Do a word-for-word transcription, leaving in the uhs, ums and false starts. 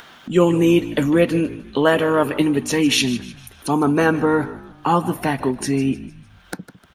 You'll need a written letter of invitation from a member of the faculty.